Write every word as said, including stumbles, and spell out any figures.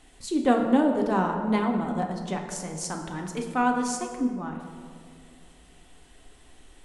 So you don't know that our now mother, as Jack says sometimes, is father's second wife.